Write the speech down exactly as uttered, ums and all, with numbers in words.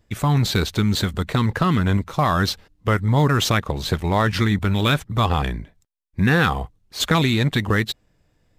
Phone systems have become common in cars, but motorcycles have largely been left behind. Now, Scully integrates